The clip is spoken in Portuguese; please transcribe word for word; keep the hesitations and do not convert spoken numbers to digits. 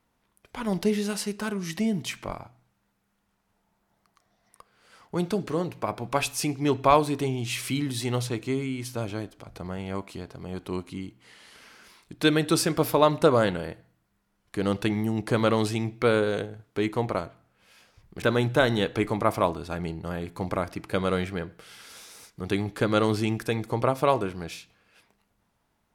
Pá, não estejas a aceitar os dentes, pá. Ou então pronto, pá, poupaste cinco mil paus e tens filhos e não sei o quê e isso dá jeito, pá, também é o que é, também eu estou aqui... Eu também estou sempre a falar muito bem, não é? Que eu não tenho nenhum camarãozinho para, para ir comprar. Mas também tenho, para ir comprar fraldas, I mean, não é comprar tipo camarões mesmo. Não tenho um camarãozinho que tenho de comprar fraldas, mas...